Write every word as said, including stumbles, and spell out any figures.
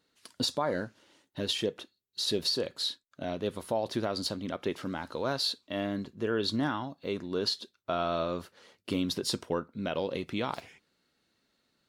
Aspire has shipped Civ six. Uh, they have a fall two thousand seventeen update for macOS, and there is now a list of games that support Metal A P I.